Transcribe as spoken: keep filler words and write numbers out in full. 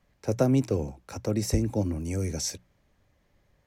畳と蚊取り線香の匂いがする。